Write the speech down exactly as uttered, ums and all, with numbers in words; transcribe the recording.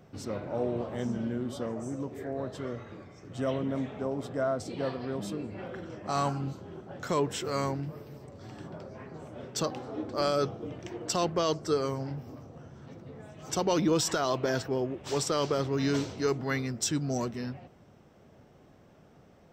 Of old and the new, so we look forward to gelling them those guys together real soon. Um, Coach, um, talk uh, talk about um, talk about your style of basketball. What style of basketball you you're bringing to Morgan?